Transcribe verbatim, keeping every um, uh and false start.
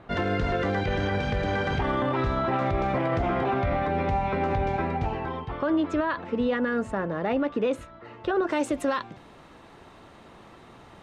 こんにちは、フリーアナウンサーの新井真希です。今日の解説は